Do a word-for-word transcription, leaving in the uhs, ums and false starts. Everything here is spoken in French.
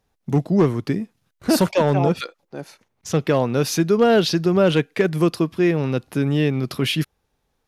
Beaucoup à voter. cent quarante-neuf. cent quarante-neuf, c'est dommage, c'est dommage. À quatre votes près, on atteignait notre chiffre